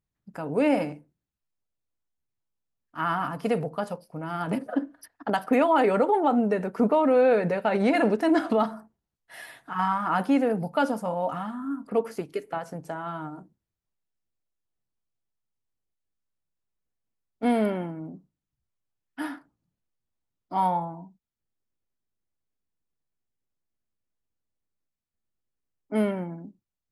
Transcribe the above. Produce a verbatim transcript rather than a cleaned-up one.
그러니까 왜, 아, 아기를 못 가졌구나. 내가, 나 그 영화 여러 번 봤는데도 그거를 내가 이해를 못 했나 봐. 아, 아기를 못 가져서, 아, 그럴 수 있겠다, 진짜. 음, 어, 음.